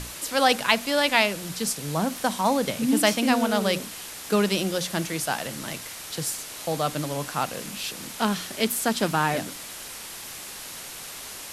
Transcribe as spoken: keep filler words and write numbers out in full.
It's for like, I feel like I just love the holiday because I think I want to like go to the English countryside and like just hold up in a little cottage. And, uh, it's such a vibe. Yeah.